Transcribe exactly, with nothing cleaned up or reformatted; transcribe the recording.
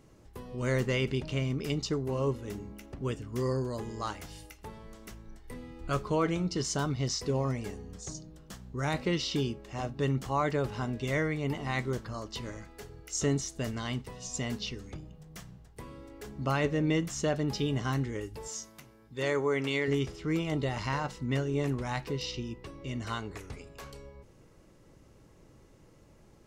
where they became interwoven with rural life. According to some historians, Raka sheep have been part of Hungarian agriculture since the ninth century. By the mid seventeen hundreds, there were nearly three and a half million Raka sheep in Hungary.